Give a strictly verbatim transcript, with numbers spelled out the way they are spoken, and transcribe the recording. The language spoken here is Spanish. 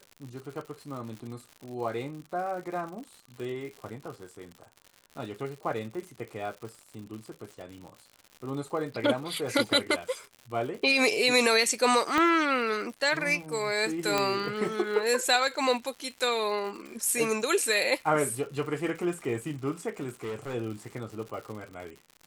yo creo que aproximadamente unos cuarenta gramos de... ¿cuarenta o sesenta? No, yo creo que cuarenta, y si te queda pues sin dulce, pues ya ni modo. Pero unos cuarenta gramos de azúcar glass, ¿vale? Y mi, y mi novia así como, mmm, está rico mm, esto, sí. mm, sabe como un poquito sin dulce. A ver, yo, yo prefiero que les quede sin dulce que les quede re dulce que no se lo pueda comer nadie.